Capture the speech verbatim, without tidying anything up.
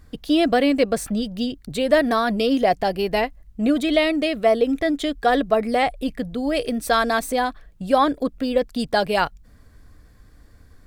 इक्कियें ब'रें दे बसनीक गी, जेह्‌दा नांऽ नेईं लैता गेदा ऐ, न्यूजीलैंड दे वेलिंगटन च कल्ल बडलै इक दुए इन्सान आसेआ यौन उत्पीड़त कीता गेआ।